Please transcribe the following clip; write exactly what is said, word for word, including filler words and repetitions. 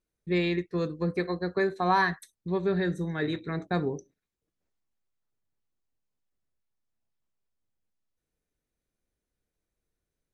ver ele todo, porque qualquer coisa falar, ah, vou ver o resumo ali, pronto, acabou.